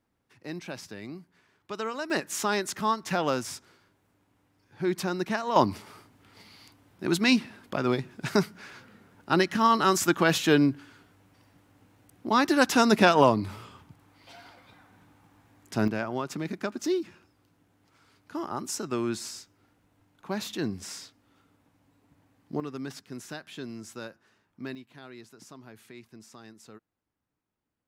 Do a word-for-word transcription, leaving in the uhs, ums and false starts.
Interesting, but there are limits. Science can't tell us who turned the kettle on. It was me, by the way. And it can't answer the question, why did I turn the kettle on? Turned out I wanted to make a cup of tea. Can't answer those questions. One of the misconceptions that many carry is that somehow faith and science are